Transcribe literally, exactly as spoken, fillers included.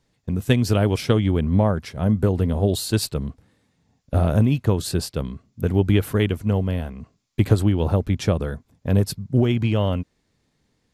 And the things that I will show you in March, I'm building a whole system, uh, an ecosystem that will be afraid of no man, because we will help each other. And it's way beyond